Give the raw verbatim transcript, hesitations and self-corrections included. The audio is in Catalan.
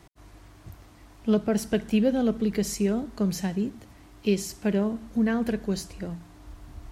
La perspectiva de l'aplicació, com s'ha dit, és, però, una altra qüestió.